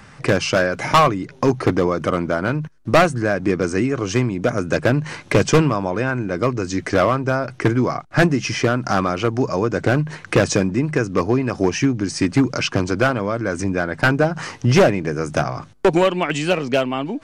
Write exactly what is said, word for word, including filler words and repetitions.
کە شاید حاڵی ئەو کردەوە دڕندانن باز لە بێبەزەیی ڕژێمی بەعز دەکەن کە چۆن مامەڵەیان لەگەڵ دەجیرکراواندا کردووە. هەندێکیشیان ئاماژە بوو ئەوە دەکەن کە چەندین کەس بەهۆی نەخۆشی و برسێتی و ئەشکەنجەدانەوە لە زیندانەکاندا گیانی لەدەستداوە. وەر موعجیزە ڕزگارمان بوو.